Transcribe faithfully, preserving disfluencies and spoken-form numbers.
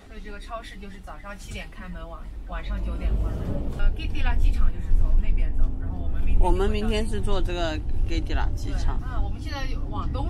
所以这个超市就是早上七点开门，晚晚上九点关门。呃 ，Gitila 机场就是从那边走，然后我们明天我们明天是坐这个 Gitila 机场。啊，我们现在往东。